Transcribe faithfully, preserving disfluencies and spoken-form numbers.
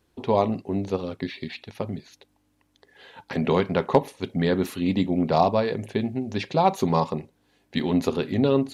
Autoren unserer Geschichte vermisst. Ein deutender Kopf wird mehr Befriedigung dabei empfinden, sich klarzumachen, wie unsere inneren